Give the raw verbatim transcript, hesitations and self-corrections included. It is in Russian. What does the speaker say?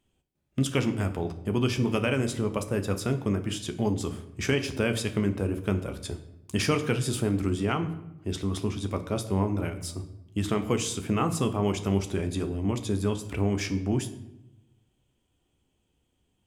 Ну, скажем, Apple. Я буду очень благодарен, если вы поставите оценку и напишите отзыв. Еще я читаю все комментарии ВКонтакте. Еще расскажите своим друзьям, если вы слушаете подкаст и вам нравится. Если вам хочется финансово помочь тому, что я делаю, можете сделать это при помощи Boosty.